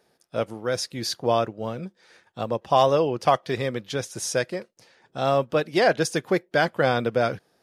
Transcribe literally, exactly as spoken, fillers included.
of Rescue Squad one. Um, Apollo, we'll talk to him in just a second. Uh, but yeah, just a quick background about